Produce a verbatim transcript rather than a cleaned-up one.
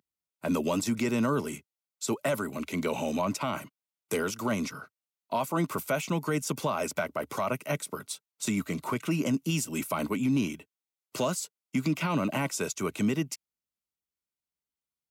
and the ones who get in early so everyone can go home on time. There's Grainger, offering professional-grade supplies backed by product experts so you can quickly and easily find what you need. Plus, you can count on access to a committed team.